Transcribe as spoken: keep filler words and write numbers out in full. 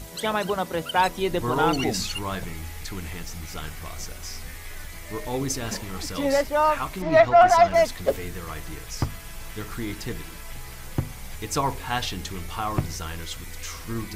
cea mai bună prestație de până acum. To enhance the design process. We're always asking ourselves, how can we help designers convey their ideas, their creativity? It's our passion to empower designers with true